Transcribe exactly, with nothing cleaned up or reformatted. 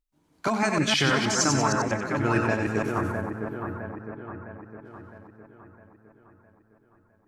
Go ahead and share it with someone that could really benefit from it.